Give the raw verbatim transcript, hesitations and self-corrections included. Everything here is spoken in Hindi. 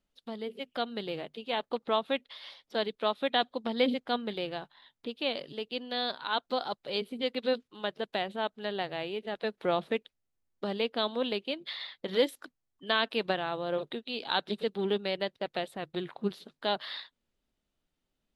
भले से कम मिलेगा, ठीक है, आपको प्रॉफिट, सॉरी प्रॉफिट आपको भले से कम मिलेगा, ठीक है, लेकिन अ, आप, आप ऐसी जगह पे मतलब पैसा अपना लगाइए जहाँ पे प्रॉफिट भले कम हो लेकिन रिस्क ना के बराबर हो, क्योंकि आप जैसे बोले मेहनत का पैसा है, बिल्कुल सबका